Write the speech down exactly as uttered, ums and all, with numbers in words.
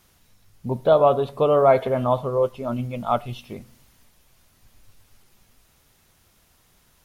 Gupta was a scholar, writer and authority on Indian art history.